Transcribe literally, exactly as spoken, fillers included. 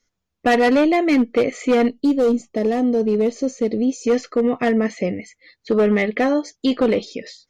Paralelamente se han ido instalando diversos servicios como almacenes, supermercados y colegios.